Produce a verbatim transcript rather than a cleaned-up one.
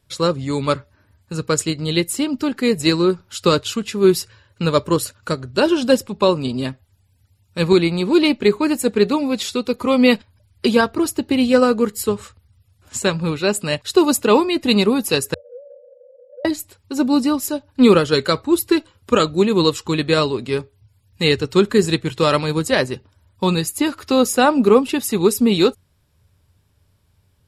Шла в юмор. За последние лет семь только я делаю, что отшучиваюсь на вопрос «когда же ждать пополнения?». Волей-неволей приходится придумывать что-то, кроме «я просто переела огурцов». Самое ужасное, что в остроумии тренируются остальные. Заблудился, неурожай капусты, прогуливала в школе биологию. И это только из репертуара моего дяди. Он из тех, кто сам громче всего смеется